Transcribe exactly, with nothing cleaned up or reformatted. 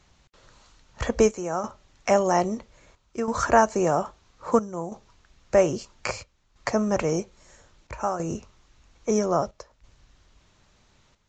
rhybuddio, elen, uwchraddio, hwnnw, beic, Cymru, rhoi, aelod